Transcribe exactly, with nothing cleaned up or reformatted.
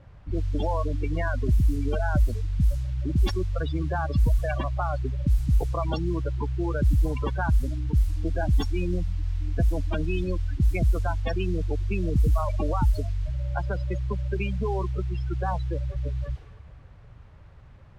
o suor empenhado, melhorado, e tudo para gendar com terra rapado, ou para uma miúda procura de um trocado, o gasozinho, dá um panguinho, quem te dá carinho, fofinho, de mal o aço, achas que és superior porque estudaste.